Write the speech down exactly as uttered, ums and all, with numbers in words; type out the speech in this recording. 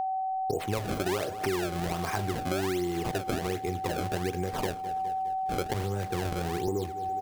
وفي نفس الوقت ما حدش ليه حب المايك، انت انت مدير نفسك بتعمل كلام زي ما بيقولوا.